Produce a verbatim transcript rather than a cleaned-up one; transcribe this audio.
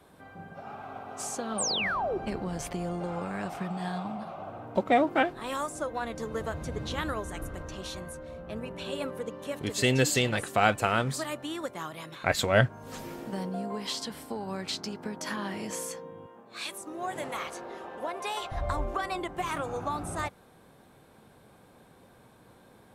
So, it was the allure of renown. Okay, okay. I also wanted to live up to the General's expectations and repay him for the gift. We've seen this scene like five times. Where would I be without him? I swear. Then you wish to forge deeper ties. It's more than that. One day, I'll run into battle alongside...